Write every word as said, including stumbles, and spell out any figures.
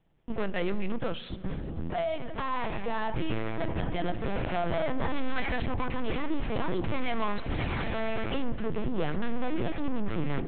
cincuenta y un minutos. Hacia la nuestras oportunidades de hoy tenemos eh, en frutería, mandarina clementina.